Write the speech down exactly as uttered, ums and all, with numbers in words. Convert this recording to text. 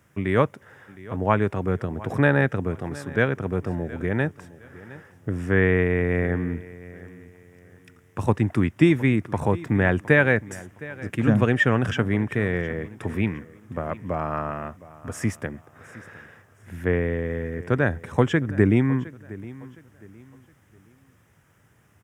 להיות, אמורה להיות הרבה יותר מתוכננת, הרבה יותר מסודרת, הרבה יותר מאורגנת, ופחות אינטואיטיבית, פחות מאלתרת. זה כאילו דברים שלא נחשבים כטובים בסיסטם. ואתה יודע, ככל שגדלים